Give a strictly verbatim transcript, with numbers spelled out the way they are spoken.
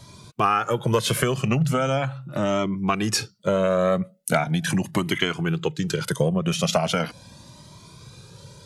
Maar ook omdat ze veel genoemd werden, uh, maar niet, uh, ja, niet genoeg punten kregen om in de top tien terecht te komen. Dus dan staan ze er